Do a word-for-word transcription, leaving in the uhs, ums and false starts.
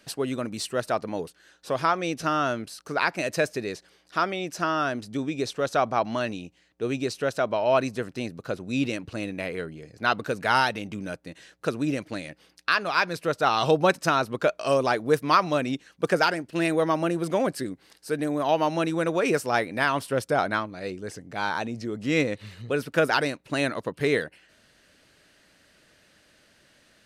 That's where you're going to be stressed out the most. So how many times, because I can attest to this, how many times do we get stressed out about money? Do we get stressed out about all these different things because we didn't plan in that area? It's not because God didn't do nothing, because we didn't plan. I know I've been stressed out a whole bunch of times because, uh, like with my money, because I didn't plan where my money was going to. So then when all my money went away, it's like, now I'm stressed out. Now I'm like, hey, listen, God, I need you again. But it's because I didn't plan or prepare.